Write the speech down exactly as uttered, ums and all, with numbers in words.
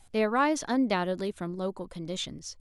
They arise undoubtedly from local conditions.